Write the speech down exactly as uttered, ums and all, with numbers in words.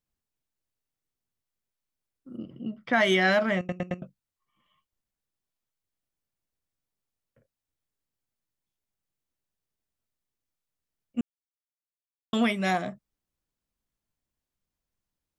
Caía de rendimiento. No hay nada.